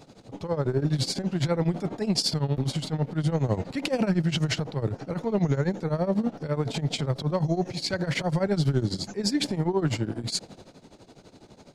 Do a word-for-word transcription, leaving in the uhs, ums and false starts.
ele sempre gera muita tensão no sistema prisional. O que, que era a revista vexatória? Era quando a mulher entrava, ela tinha que tirar toda a roupa e se agachar várias vezes. Existem hoje